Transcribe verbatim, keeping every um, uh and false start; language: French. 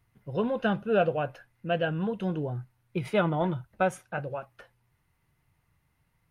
Remonte un peu à droite, madame Montaudoin, et Fernande passe à droite.